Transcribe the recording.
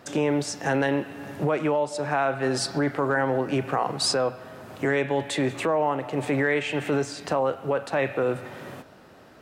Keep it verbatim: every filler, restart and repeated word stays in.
schemes, and then what you also have is reprogrammable E PROMs. So you're able to throw on a configuration for this to tell it what type of